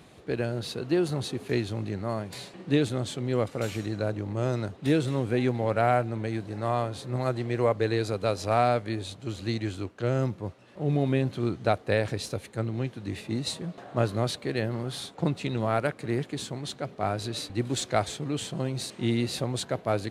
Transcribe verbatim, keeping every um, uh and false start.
esperança. Deus não se fez um de nós. Deus não assumiu a fragilidade humana. Deus não veio morar no meio de nós. Não admirou a beleza das aves, dos lírios do campo. O momento da terra está ficando muito difícil, mas nós queremos continuar a crer que somos capazes de buscar soluções e somos capazes de